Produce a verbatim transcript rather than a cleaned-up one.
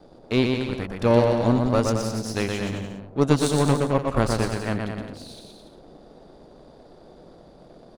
ached with a dull, unpleasant sensation, with a sort of oppressive emptiness.